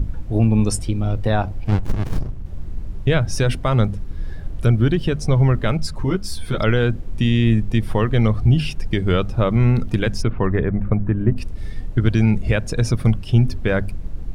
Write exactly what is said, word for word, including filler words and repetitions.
rund um das Thema der Ja, sehr spannend. Dann würde ich jetzt noch einmal ganz kurz für alle, die die Folge noch nicht gehört haben, die letzte Folge eben von Delikt, über den Herzesser von Kindberg